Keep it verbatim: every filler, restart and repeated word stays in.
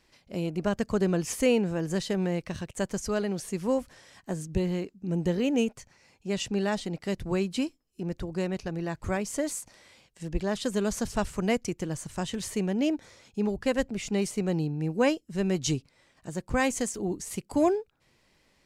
דיברת קודם על סין ועל זה שהם ככה קצת עשו עלינו סיבוב, אז במנדרינית יש מילה שנקראת וייג'י, היא מתורגמת למילה crisis, ובגלל שזה לא שפה פונטית, אלא שפה של סימנים, היא מורכבת משני סימנים, מווי ומג'י. אז הקרייסס הוא סיכון,